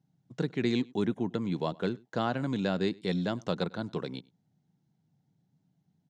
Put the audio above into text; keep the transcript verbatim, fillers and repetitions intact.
യാത്രക്കിടയിൽ ഒരു കൂട്ടം യുവാക്കൾ കാരണമില്ലാതെ എല്ലാം തകർക്കാൻ തുടങ്ങി.